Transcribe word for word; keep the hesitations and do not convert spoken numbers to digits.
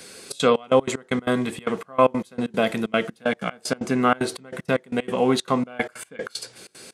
So I'd always recommend, if you have a problem, send it back into Microtech. I've sent in knives to Microtech, and they've always come back fixed.